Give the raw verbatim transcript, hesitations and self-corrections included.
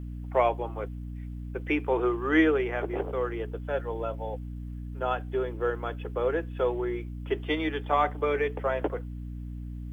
problem with the people who really have the authority at the federal level not doing very much about it. So we continue to talk about it, try and put